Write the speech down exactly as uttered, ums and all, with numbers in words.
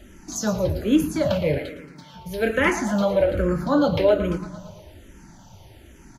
Всього двісті гривень. Звертайся за номером телефону до адміністрації.